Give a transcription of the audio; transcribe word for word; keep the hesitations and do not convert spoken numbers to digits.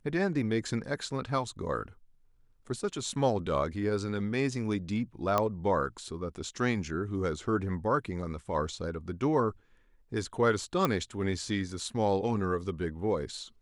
and Andy makes an excellent house guard. For such a small dog, he has an amazingly deep, loud bark, so that the stranger, who has heard him barking on the far side of the door, is quite astonished when he sees the small owner of the big voice.